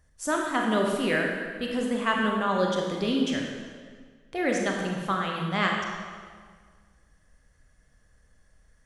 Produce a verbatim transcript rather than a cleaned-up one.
Some have no fear because they have no knowledge of the danger. There is nothing fine in that.